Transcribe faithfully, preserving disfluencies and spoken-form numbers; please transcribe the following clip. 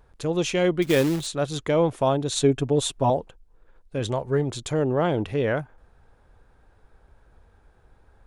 Till the show begins, let us go and find a suitable spot. There's not room to turn round here.